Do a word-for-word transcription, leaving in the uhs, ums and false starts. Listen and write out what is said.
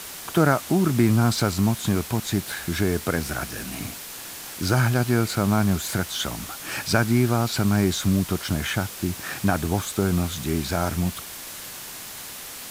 ktorá Urbina sa zmocnil pocit, že je prezradený. Zahľadil sa na ňu srdcom, zadíval sa na jej smútočné šaty, na dôstojnosť jej zármutku